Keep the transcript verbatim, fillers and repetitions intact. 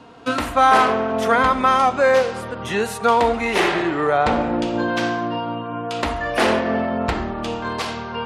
If I try my best, but just don't get it right.